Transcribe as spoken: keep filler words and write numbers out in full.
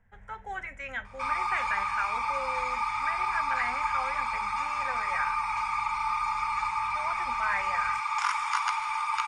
ก็กูจริงๆอ่ะกูไม่ได้ใส่ใจเขากูไม่ได้ทำอะไรให้เขาอย่างเต็มที่เลยอ่ะเขาก็ถึงไปอ่ะ